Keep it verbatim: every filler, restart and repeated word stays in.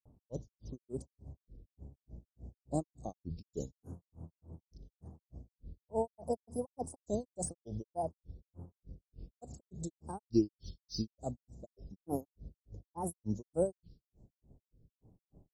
what fruit am I bearing? Or if you want to change just a little bit, that what fruit do I do see about me as a virgin?